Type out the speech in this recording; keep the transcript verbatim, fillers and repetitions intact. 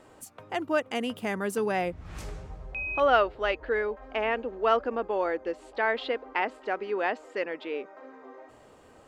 and put any cameras away. Hello, flight crew, and welcome aboard the Starship S W S Synergy.